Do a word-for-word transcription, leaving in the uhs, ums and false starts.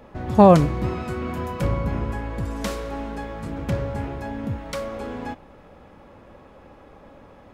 horn,